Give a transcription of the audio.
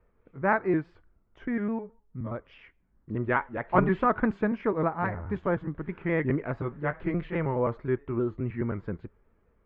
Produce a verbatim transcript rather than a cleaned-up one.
That is too much. Jamen, jeg, jeg Om det så er consensual eller ej, ja. Det står jeg simpelthen, for det kan jeg ikke. Jamen, altså, jeg kingshamer også lidt, du ved, sådan human centipede.